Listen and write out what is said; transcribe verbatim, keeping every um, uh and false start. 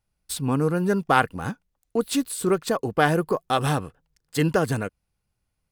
मनोरञ्जन पार्कमा उचित सुरक्षा उपायहरूको अभाव चिन्ताजनक